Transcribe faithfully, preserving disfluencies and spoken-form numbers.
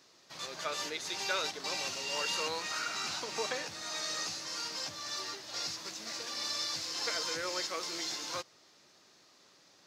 Well, it cost me six dollars to get my mama a large song. What? What'd you say? I said it only cost me.